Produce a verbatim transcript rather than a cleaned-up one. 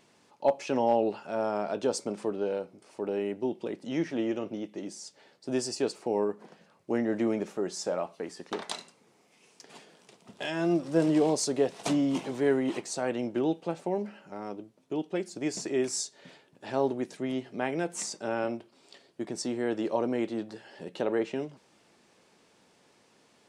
optional uh, adjustment for the for the bull plate. Usually you don't need these, so this is just for when you're doing the first setup, basically. And then you also get the very exciting build platform, uh, the build plate. So this is held with three magnets, and you can see here the automated calibration.